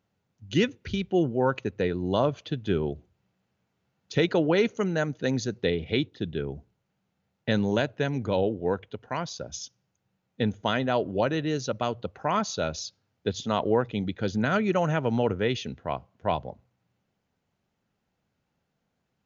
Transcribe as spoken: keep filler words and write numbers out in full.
give people work that they love to do, take away from them things that they hate to do, and let them go work the process and find out what it is about the process that's not working, because now you don't have a motivation pro- problem.